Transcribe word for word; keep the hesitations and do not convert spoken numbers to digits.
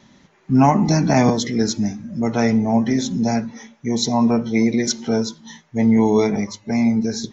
Not that I was listening, but I noticed that you sounded really stressed when you were explaining the situation.